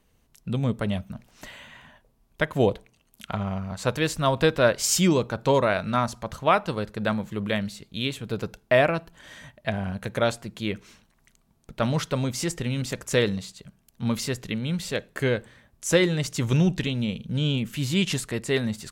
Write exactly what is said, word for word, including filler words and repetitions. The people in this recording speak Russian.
Думаю, понятно. Так вот, соответственно, вот эта сила, которая нас подхватывает, когда мы влюбляемся, есть вот этот эрот, как раз-таки потому, что мы все стремимся к цельности. Мы все стремимся к цельности внутренней, не физической цельности,